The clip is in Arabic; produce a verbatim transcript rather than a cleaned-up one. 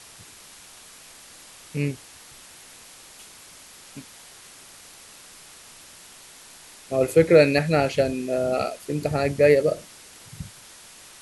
امم. هو الفكرة إن إحنا عشان آه، في امتحانات جاية بقى.